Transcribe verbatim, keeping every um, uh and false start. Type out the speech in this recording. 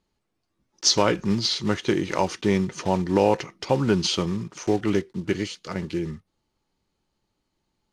Zweitens möchte ich auf den von Lord Tomlinson vorgelegten Bericht eingehen.